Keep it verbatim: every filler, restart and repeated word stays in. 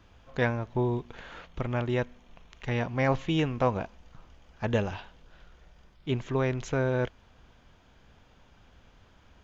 yang aku pernah lihat kayak Melvin, tau nggak? Adalah influencer